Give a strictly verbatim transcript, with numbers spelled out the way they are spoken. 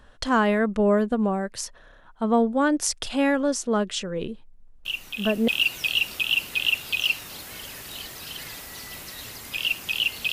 tire bore the marks of a once careless luxury, but now